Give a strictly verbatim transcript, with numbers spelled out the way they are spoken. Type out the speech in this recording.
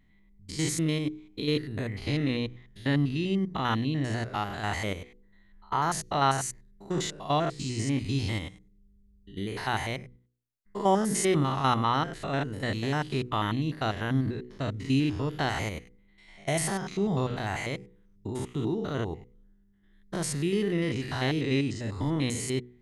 जिसमें एक गड्ढे में रंगीन पानी नजर आ रहा है। आसपास कुछ और चीजें भी हैं। लिखा है, कौन से मकामात पर दरिया के पानी का रंग तब्दील होता है, ऐसा क्यों होता है, गुफ्तगू करो। तस्वीर में दिखाई गई जगहों में से